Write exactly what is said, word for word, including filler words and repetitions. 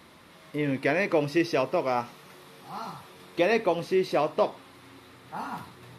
因为今日公司消毒啊。啊。今日公司消毒。啊。